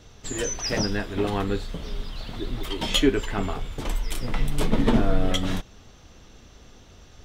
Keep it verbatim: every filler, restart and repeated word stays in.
To get Ken out the line was, it should have come up. Um,